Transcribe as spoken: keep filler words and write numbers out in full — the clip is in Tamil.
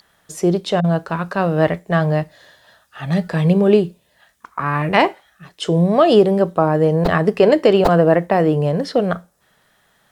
சிரித்தாங்க, காக்காவை விரட்டினாங்க. ஆனால் கனிமொழி, அட சும்மா இருங்கப்பா, அது என்ன, அதுக்கு என்ன தெரியும், அதை விரட்டாதீங்கன்னு சொன்னான்.